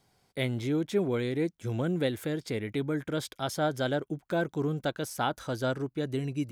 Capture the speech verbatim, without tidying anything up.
एन.जी.ओं.चे वळेरेंत human welfare charitable trust आसा जाल्यार उपकार करून ताका सात हजार रुपया देणगी दी.